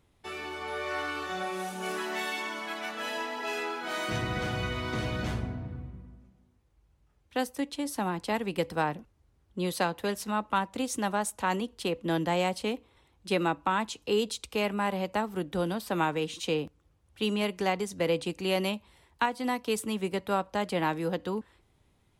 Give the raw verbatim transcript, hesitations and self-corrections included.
પ્રસ્તુત છે સમાચાર વિગતવાર. ન્યૂ સાઉથ વેલ્સમાં પાંત્રીસ નવા સ્થાનિક ચેપ નોંધાયા છે, જેમાં પાંચ એજ્ડ કેરમાં રહેતા વૃદ્ધોનો સમાવેશ છે. પ્રીમિયર ગ્લેડિસ બેરેજિક્લિયને આજના કેસની વિગતો આપતા જણાવ્યું હતું